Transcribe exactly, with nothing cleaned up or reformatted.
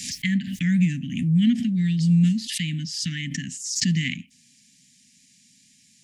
and arguably one of the world's most famous scientists today.